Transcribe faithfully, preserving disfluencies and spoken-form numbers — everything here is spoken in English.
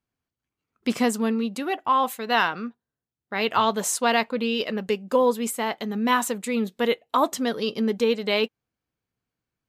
Because when we do it all for them, right, all the sweat equity and the big goals we set and the massive dreams, but it ultimately in the day-to-day